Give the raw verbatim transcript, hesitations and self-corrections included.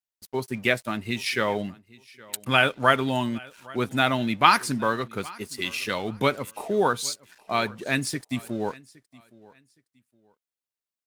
supposed to guest on his show right along with not only Boxenberger, because it's his show, but of course uh, N sixty-four